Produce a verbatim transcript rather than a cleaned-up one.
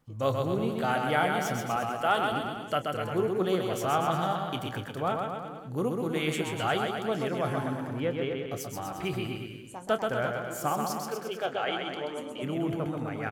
बहूनि कार्याणि सम्पादितानि तत्र गुरुकुले वसामः इति कृत्वा गुरुकुलेषु दायित्वनिर्वहणं क्रियते अस्माभिः। तत्र सांस्कृतिकदायित्वं निरूढं मया।